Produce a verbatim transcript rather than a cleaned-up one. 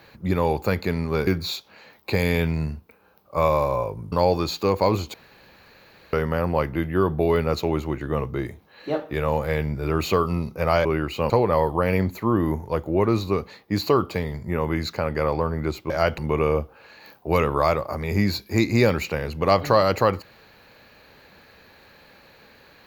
you know, thinking that kids can, uh, and all this stuff. I was just, hey man, I'm like, dude, you're a boy and that's always what you're going to be. Yep. You know, and there's certain, and I or something told now I ran him through, like, what is the, he's thirteen, you know, but he's kind of got a learning disability, I, but, uh, whatever. I don't, I mean, he's, he, he understands, but I've tried, I tried to